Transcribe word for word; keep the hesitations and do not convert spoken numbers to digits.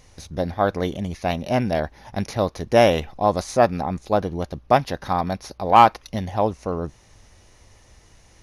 There's been hardly anything in there until today. All of a sudden, I'm flooded with a bunch of comments, a lot in held for